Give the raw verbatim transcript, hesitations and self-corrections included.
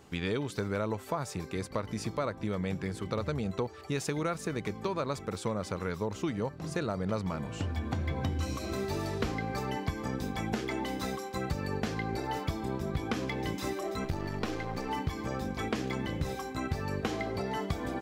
video usted verá lo fácil que es participar activamente en su tratamiento y asegurarse de que todas las personas alrededor suyo se laven las manos.